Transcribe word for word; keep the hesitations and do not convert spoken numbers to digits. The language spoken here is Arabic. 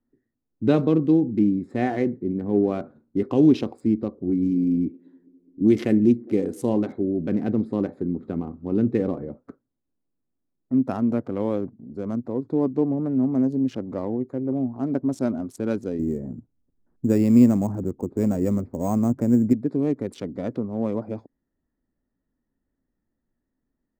ده برضه بيساعد إن هو يقوّي شخصيتك وي ويخلّيك صالح وبني آدم صالح في المجتمع، والّا أنت إيه رأيك؟ أنت عندك اللي هو زي ما أنت قُلت هو الدور مهم إن هم لازم يشجعوه ويكلموه، عندك مثلًا أمثلة زي زي مينا موحد القطرين أيام الفراعنة، كانت جدته هي كانت شجعته إن هو يروح ياخد